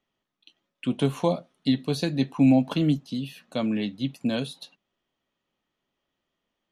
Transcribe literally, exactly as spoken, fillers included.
Toutefois, ils possèdent des poumons primitifs comme les dipneustes.